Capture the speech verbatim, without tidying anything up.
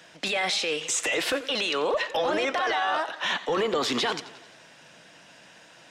Bien chez Steph et Léo, on n'est pas là. On est dans une jardinière.